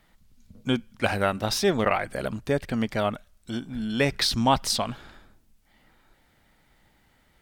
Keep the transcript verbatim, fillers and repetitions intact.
nyt lähdetään taas sivuraiteille, mutta tiedätkö mikä on Lex Matson?